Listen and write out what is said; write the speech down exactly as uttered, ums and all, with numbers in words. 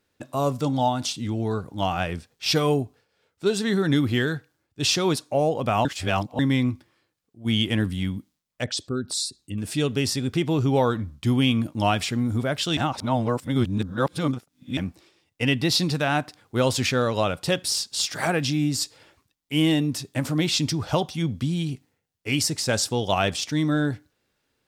of the Launch Your Live show. For those of you who are new here, the show is all about streaming. We interview experts in the field, basically people who are doing live streaming, who've actually in addition to that, we also share a lot of tips, strategies, and information to help you be a successful live streamer.